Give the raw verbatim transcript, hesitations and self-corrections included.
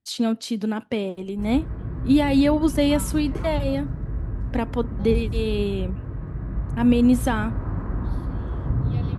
tinham tido na pele, né? E aí eu usei a sua ideia para poder amenizar. E ali